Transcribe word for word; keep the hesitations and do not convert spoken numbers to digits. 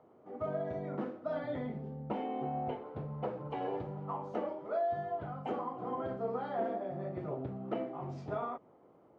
I'm so glad it's all coming to light, you know, I'm stuck.